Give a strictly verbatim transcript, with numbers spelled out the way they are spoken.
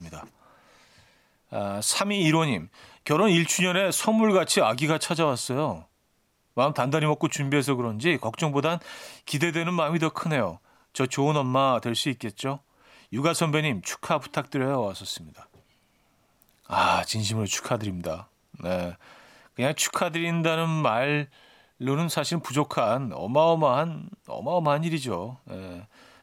아, 삼이일오 님, 결혼 일 주년에 선물같이 아기가 찾아왔어요. 마음 단단히 먹고 준비해서 그런지 걱정보단 기대되는 마음이 더 크네요. 저 좋은 엄마 될 수 있겠죠? 육아 선배님 축하 부탁드려요. 왔었습니다. 아, 진심으로 축하드립니다. 네, 그냥 축하드린다는 말로는 사실 부족한 어마어마한 어마어마한 일이죠. 네.